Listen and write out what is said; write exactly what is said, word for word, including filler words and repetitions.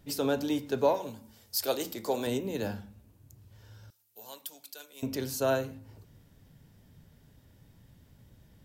liksom et lite barn, skal ikke komme inn i det. Og han tok dem inn til seg